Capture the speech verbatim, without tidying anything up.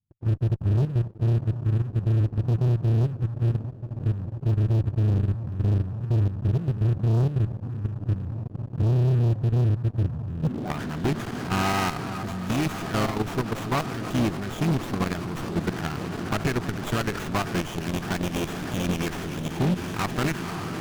Может быть. А здесь у слова «сват» какие значения в словарях русского языка? Во-первых, это человек, сватающий жениха невесте или невесту жениху, а во-вторых,